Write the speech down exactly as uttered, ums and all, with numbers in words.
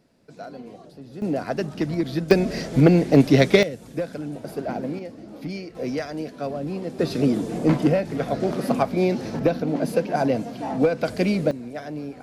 العالمية سجلنا عدد كبير جدا من انتهاكات داخل المؤسسة الإعلامية في يعني قوانين التشغيل، انتهاك لحقوق الصحفيين داخل مؤسسات الإعلام، وتقريبا يعني